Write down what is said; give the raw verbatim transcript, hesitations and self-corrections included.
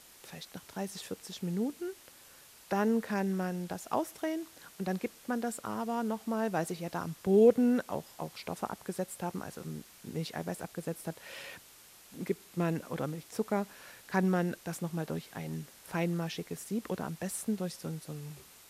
vielleicht nach dreißig, vierzig Minuten. Dann kann man das ausdrehen und dann gibt man das aber nochmal, weil sich ja da am Boden auch, auch Stoffe abgesetzt haben, also Milcheiweiß abgesetzt hat, gibt man, oder Milchzucker, kann man das nochmal durch ein feinmaschiges Sieb oder am besten durch so ein, so ein